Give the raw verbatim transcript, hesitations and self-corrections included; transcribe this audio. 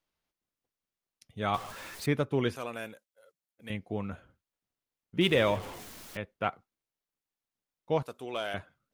Ja siitä tuli sellainen niin kuin video, että kohta tulee